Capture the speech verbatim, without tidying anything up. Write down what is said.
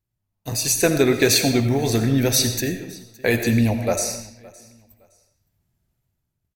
Un système d'allocation de bourses de l'université a été mis en place.